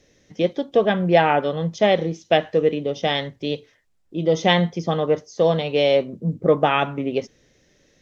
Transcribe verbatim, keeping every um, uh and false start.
È tutto cambiato, non c'è il rispetto per i docenti. I docenti sono persone che, improbabili, che